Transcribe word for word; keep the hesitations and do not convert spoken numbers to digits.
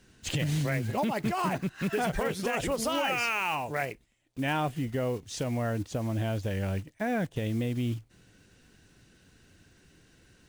Yeah, right. Oh, my God. This person's like, actual size. Wow. Right. Now, if you go somewhere and someone has that, you're like, eh, okay, maybe